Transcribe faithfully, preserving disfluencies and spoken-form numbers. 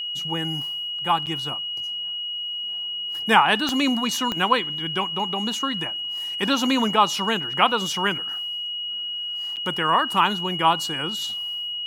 when God gives up. Now, that doesn't mean we surrender. Now, wait, don't, don't, don't misread that. It doesn't mean when God surrenders. God doesn't surrender. But there are times when God says,